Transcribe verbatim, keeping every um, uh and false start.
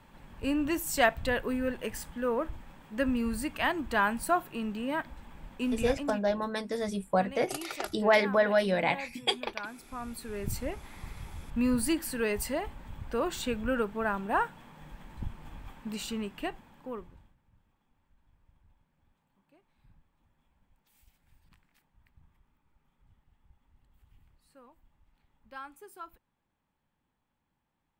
In this chapter, we will explore the music and dance of India. India es cuando hay momentos así fuertes, igual vuelvo a llorar. Dance forms রয়েছে, মিউজিকস রয়েছে, তো সেগুলোর উপর আমরা দৃষ্টি নিক্ষেপ করব। ওকে, so dances of